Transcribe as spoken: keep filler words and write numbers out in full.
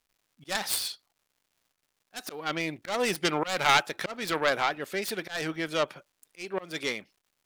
Yes. That's. A, I mean, Gully's been red hot. The Cubbies are red hot. You're facing a guy who gives up eight runs a game.